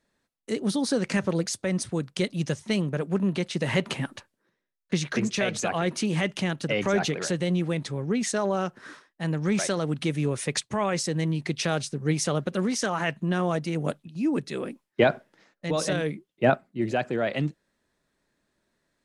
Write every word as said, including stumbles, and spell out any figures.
it was also the capital expense would get you the thing, but it wouldn't get you the headcount because you couldn't charge exactly. the I T headcount to the exactly project. Right. So then you went to a reseller and the reseller right. would give you a fixed price and then you could charge the reseller, but the reseller had no idea what you were doing. Yep. And well, so, and, yep, you're exactly right. And